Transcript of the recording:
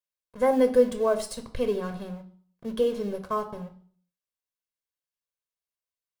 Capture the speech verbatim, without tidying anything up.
Then the good dwarfs took pity on him, and gave him the coffin.